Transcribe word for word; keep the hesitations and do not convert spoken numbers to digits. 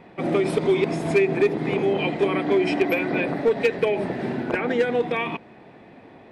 To jsou jezdci drift týmu Auto na kojiště B M W Chotětov, Dan Janota.